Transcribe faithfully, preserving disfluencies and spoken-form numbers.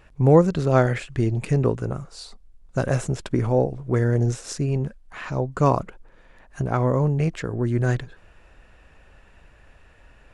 More the desire should be enkindled in us, that essence to behold, wherein is seen how God and our own nature were united.